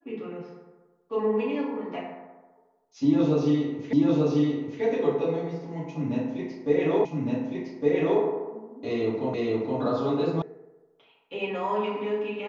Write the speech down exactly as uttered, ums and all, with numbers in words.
Capítulos, como un mini documental. Sí, o sea, sí, sí, o sea, sí. Fíjate que ahorita no he visto mucho Netflix, pero, Netflix, pero Ujú. eh, con, eh, con razón de eso. Eh, no, yo creo que ya